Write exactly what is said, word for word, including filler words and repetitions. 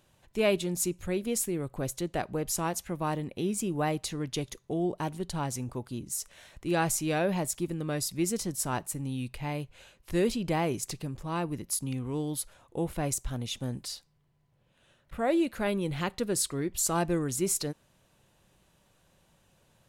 The agency previously requested that websites provide an easy way to reject all advertising cookies. The I C O has given the most visited sites in the U K thirty days to comply with its new rules or face punishment. Pro-Ukrainian hacktivist group Cyber Resistance